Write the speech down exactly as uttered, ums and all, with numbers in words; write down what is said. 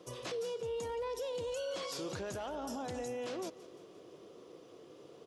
ಸುಖದ ಮಳೆ